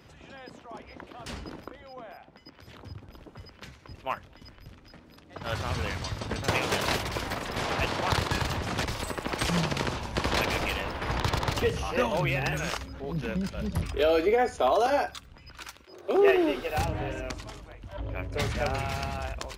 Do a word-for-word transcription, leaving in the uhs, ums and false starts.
Precision airstrike incoming. Be aware. Mark. No, it's not over there anymore. There's nothing over there. That's Mark. I could get it. Good shit. Oh, oh yeah, man. Cool tip, but... Yo, you guys saw that? Ooh. Yeah, you did get out of there though. Okay. Uh, oh,